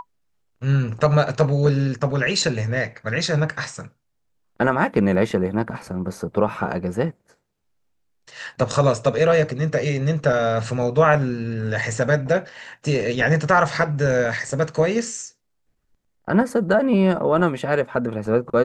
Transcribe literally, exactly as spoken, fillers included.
امم طب ما طب وال... طب والعيشه اللي هناك، ما العيشه هناك احسن. انا معاك ان العيشه اللي هناك احسن، بس تروحها اجازات. طب خلاص، طب ايه رايك ان انت ايه ان انت في موضوع الحسابات ده، ت... يعني انت تعرف حد حسابات كويس؟ انا صدقني وانا مش عارف حد في الحسابات كويس.